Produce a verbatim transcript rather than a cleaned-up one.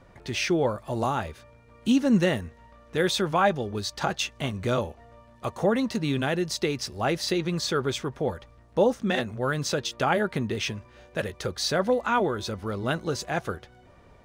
to shore alive. Even then, their survival was touch and go. According to the United States Life-Saving Service report, both men were in such dire condition that it took several hours of relentless effort.